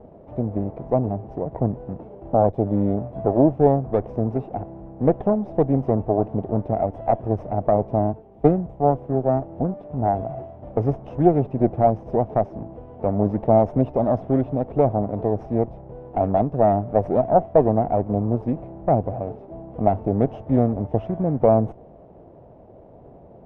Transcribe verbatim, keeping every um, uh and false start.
den Weg sein Land zu erkunden. Orte wie Berufe wechseln sich ab. McCombs verdient sein Brot mitunter als Abrissarbeiter, Filmvorführer und Maler. Es ist schwierig, die Details zu erfassen. Der Musiker ist nicht an ausführlichen Erklärungen interessiert. Ein Mantra, was er auch bei seiner eigenen Musik beibehält. Nach dem Mitspielen in verschiedenen Bands